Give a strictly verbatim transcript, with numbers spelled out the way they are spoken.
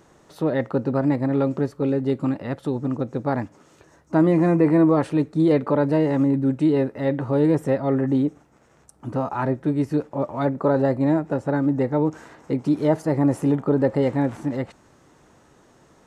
So add করতে পারেন। এখানে লং প্রেস করলে যে কোনো অ্যাপস ওপেন করতে পারেন। তো আমি এখানে দেখে নেব আসলে কি অ্যাড করা যায়। আমি দুটি অ্যাড হয়ে গেছে অলরেডি, তো আরেকটু কিছু অ্যাড করা যায় কিনা। তাছাড়া আমি দেখাবো একটি অ্যাপস এখানে সিলেক্ট করে দেখাই। এখানে